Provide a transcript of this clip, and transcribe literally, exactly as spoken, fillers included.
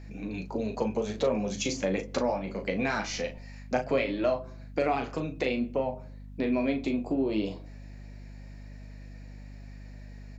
un compositore, un musicista elettronico che nasce da quello, però al contempo nel momento in cui